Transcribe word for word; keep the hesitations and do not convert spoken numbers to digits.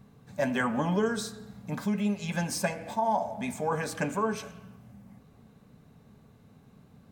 and their rulers, including even Saint Paul before his conversion.